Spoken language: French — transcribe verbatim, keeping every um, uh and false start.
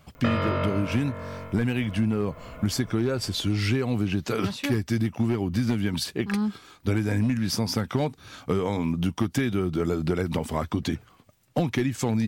pays d'origine, l'Amérique du Nord. Le séquoia, c'est ce géant végétal qui a été découvert au dix-neuvième siècle, mmh. dans les années mille huit cent cinquante, euh, en, du côté de, de la, de la, non, enfin à côté, en Californie.